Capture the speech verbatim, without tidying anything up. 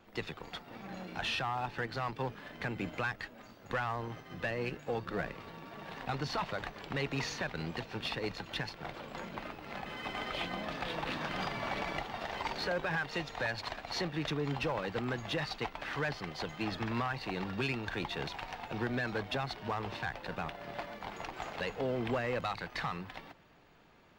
difficult. A shower, for example, can be black, brown, bay, or grey. And the Suffolk may be seven different shades of chestnut. So perhaps it's best simply to enjoy the majestic presence of these mighty and willing creatures and remember just one fact about them. They all weigh about a ton